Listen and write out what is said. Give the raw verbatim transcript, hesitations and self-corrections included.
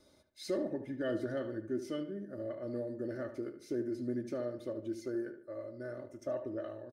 So hope you guys are having a good Sunday. Uh, I know I'm going to have to say this many times, so I'll just say it uh, now at the top of the hour.